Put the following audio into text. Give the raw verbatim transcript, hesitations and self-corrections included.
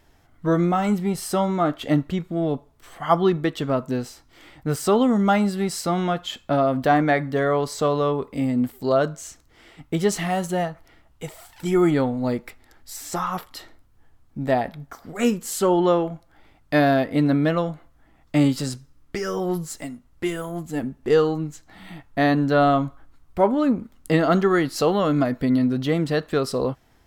reminds me so much, and people will probably bitch about this. The solo reminds me so much of Dimebag Darrell's solo in Floods. It just has that ethereal, like soft, that great solo uh, in the middle, and it just builds and builds and builds. And um, probably an underrated solo in my opinion, the James Hetfield solo.